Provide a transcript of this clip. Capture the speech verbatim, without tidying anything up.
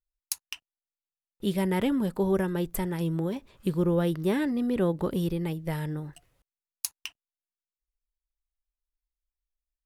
Igana rĩmwe kũhũra maita na ĩmwe igũrũ wa inya nĩ mĩrongo ĩrĩ na ithano.